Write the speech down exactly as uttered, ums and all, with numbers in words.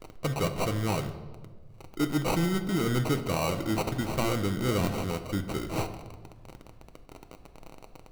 Adjustment. It would seem that the image of God is to be found in irrational creatures.